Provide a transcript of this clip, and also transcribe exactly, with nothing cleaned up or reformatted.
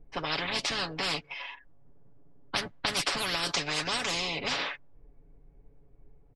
말을 해주는데, 아니, 아니, 그걸 나한테 왜 말해?